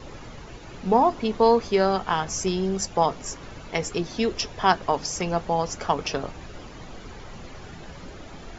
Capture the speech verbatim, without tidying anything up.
More people here are seeing sports as a huge part of Singapore's culture.